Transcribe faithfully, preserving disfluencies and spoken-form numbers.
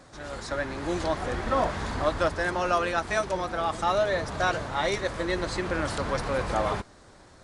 Sobre ningún concepto. Nosotros tenemos la obligación como trabajadores de estar ahí defendiendo siempre nuestro puesto de trabajo.